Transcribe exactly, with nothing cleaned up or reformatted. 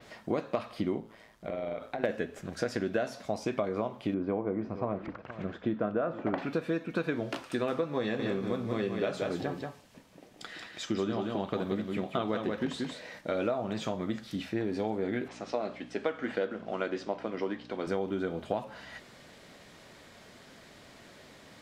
watts par kilo euh, à la tête. Donc ça c'est le D A S français par exemple qui est de zéro virgule cinq cent vingt-huit. Donc ce qui est un D A S tout à fait, tout à fait bon, qui est dans la bonne moyenne, et une bonne moyenne D A S on va dire. Puisqu'aujourd'hui on prend encore des mobiles qui ont un watt et plus, euh, là on est sur un mobile qui fait zéro virgule cinq cent vingt-huit. C'est pas le plus faible, on a des smartphones aujourd'hui qui tombent à zéro virgule deux zéro virgule zéro trois.